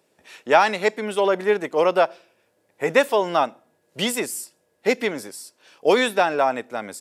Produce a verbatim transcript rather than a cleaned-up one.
Yani hepimiz olabilirdik. Orada hedef alınan biziz, hepimiziz. O yüzden lanetlenmesi